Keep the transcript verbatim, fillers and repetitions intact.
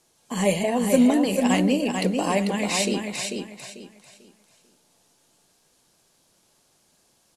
I have the money I need to buy my sheep.